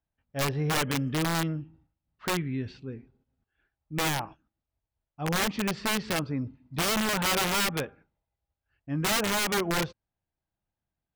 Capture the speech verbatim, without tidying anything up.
as he had been doing previously. Now, I want you to see something. Daniel had a habit, and that habit was